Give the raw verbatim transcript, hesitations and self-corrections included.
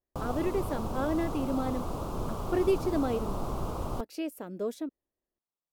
അവരുടെ സംഭാവനാ തീരുമാനം അപ്രതീക്ഷിതമായിരുന്നു, പക്ഷേ സന്തോഷം.